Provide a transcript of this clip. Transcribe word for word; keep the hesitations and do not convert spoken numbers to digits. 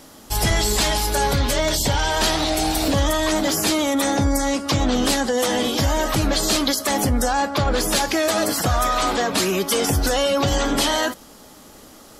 Dispensing blood for a sucker. All that we display will never